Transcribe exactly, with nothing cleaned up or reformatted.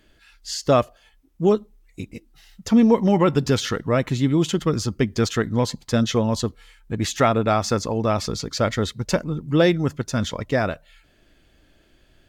stuff. What? Tell me more, more about the district, right? Because you've always talked about this as a big district, lots of potential, lots of maybe stranded assets, old assets, et cetera. So laden with potential. I get it.